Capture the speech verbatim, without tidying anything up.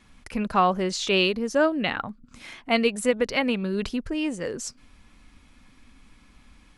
can call his shade his own now, and exhibit any mood he pleases.